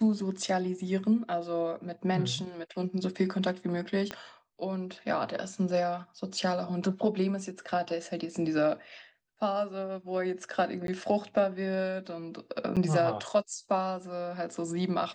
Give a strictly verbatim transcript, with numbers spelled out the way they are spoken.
zu sozialisieren, also mit Mhm. Menschen, mit Hunden so viel Kontakt wie möglich. Und ja, der ist ein sehr sozialer Hund. Das Problem ist jetzt gerade, der ist halt jetzt in dieser Phase, wo er jetzt gerade irgendwie fruchtbar wird und äh, in dieser Aha. Trotzphase, halt so sieben, acht